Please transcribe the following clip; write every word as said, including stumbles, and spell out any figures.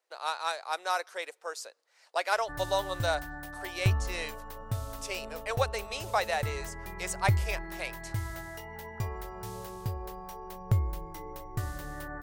I, I, I'm not a creative person. Like, I don't belong on the creative team. And what they mean by that is, is I can't paint.